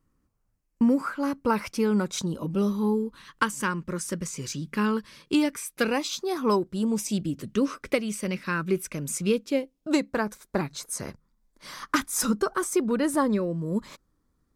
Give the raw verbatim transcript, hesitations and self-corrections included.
Muchla plachtil noční oblohou a sám pro sebe si říkal, jak strašně hloupý musí být duch, který se nechá v lidském světě vyprat v pračce. A co to asi bude za ňoumu,